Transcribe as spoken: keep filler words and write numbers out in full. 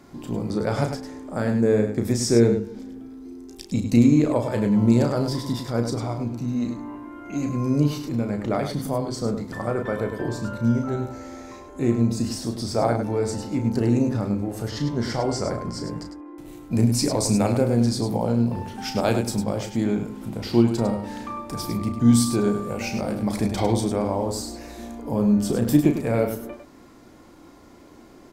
Also er hat eine gewisse Idee, auch eine Mehransichtigkeit zu haben, die eben nicht in einer gleichen Form ist, sondern die gerade bei der großen Knienden eben sich sozusagen, wo er sich eben drehen kann, wo verschiedene Schauseiten sind. Nimmt sie auseinander, wenn Sie so wollen, und schneidet zum Beispiel an der Schulter, deswegen die Büste, er schneidet, macht den Torso daraus. Und so entwickelt er